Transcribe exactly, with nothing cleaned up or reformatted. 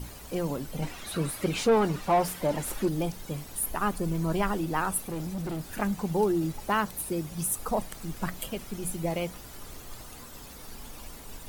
e oltre, su striscioni, poster, spillette, statue, memoriali, lastre, libri, francobolli, tazze, biscotti, pacchetti di sigarette.